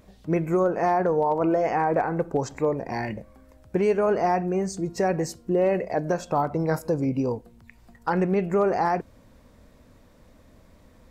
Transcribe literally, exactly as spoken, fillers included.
mid-roll ad, overlay ad and post-roll ad. Pre-roll ad means which are displayed at the starting of the video, and mid-roll ad